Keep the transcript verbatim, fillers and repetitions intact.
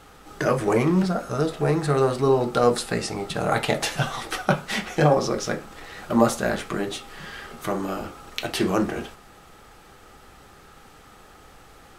dove wings. Are those wings or are those little doves facing each other? I can't tell. It almost looks like a mustache bridge from uh, a two hundred.